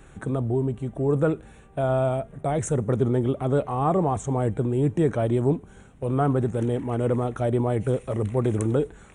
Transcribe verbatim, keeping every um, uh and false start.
ഭൂമിക്ക് കൂടുതൽ ടാക്സ് ഏർപ്പെടുത്തിയിരുന്നെങ്കിൽ അത് ആറ് മാസമായിട്ട് നീട്ടിയ കാര്യവും ഒന്നാം പേജിൽ തന്നെ മനോരമ കാര്യമായിട്ട് റിപ്പോർട്ട് ചെയ്തിട്ടുണ്ട്.